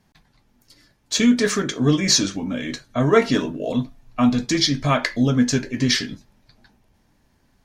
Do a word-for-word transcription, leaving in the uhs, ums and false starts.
Two different releases were made, a regular one and a digipack limited edition.